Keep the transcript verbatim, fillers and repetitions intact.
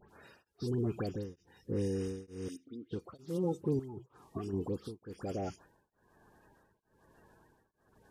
その中で、えー、数多くのあのご宗家から